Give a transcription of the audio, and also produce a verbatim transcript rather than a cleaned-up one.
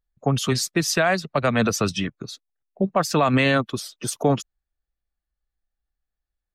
condições especiais de pagamento dessas dívidas, com parcelamentos, descontos